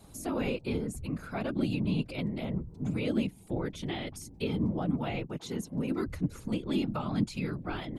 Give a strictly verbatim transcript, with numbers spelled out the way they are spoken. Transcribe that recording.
Soy is incredibly unique and, and really fortunate in one way, which is we were completely volunteer run.